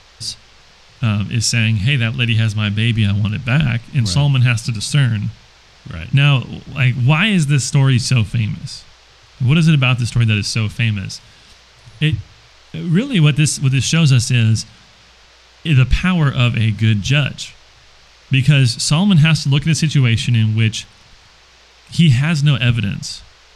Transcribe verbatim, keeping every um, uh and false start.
um, is saying, hey, that lady has my baby, I want it back. And right. Solomon has to discern. Right. Now, like, why is this story so famous? What is it about this story that is so famous? It really what this what this shows us is the power of a good judge. Because Solomon has to look at a situation in which he has no evidence